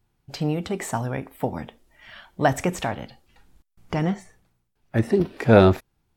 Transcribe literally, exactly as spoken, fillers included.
Continue to accelerate forward. Let's get started. Dennis? I think uh,